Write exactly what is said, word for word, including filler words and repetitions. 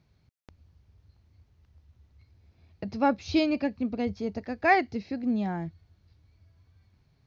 Это вообще никак не пройти. Это какая-то фигня.